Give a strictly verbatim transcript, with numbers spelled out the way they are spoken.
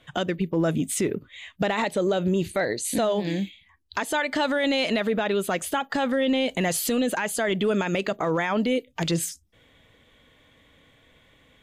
other people love you too. But I had to love me first. So mm-hmm. I started covering it and everybody was like, stop covering it. And as soon as I started doing my makeup around it, I just